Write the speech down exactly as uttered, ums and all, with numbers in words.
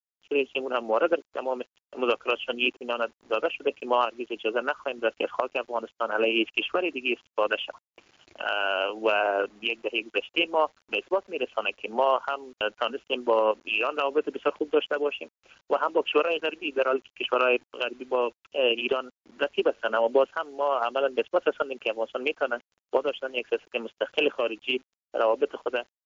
سوریه هم وارد در تمام مذاکراتشان یک میلیون داده شده که ما هرگز اجازه نخواهیم داد که از خاک افغانستان علیه هیچ کشور دیگه استفاده شود. و یک دهه گذشته ما به اثبات میرسانه که ما هم تانستیم با ایران روابط بسیار خوب داشته باشیم و هم با کشورهای غربی، در حالی که کشورهای غربی با ایران رقیب هستند، اما باز هم ما عملا به اثبات رساندیم که افغانستان میتونه با داشتن یک سیاست مستقل خارجی روابط خود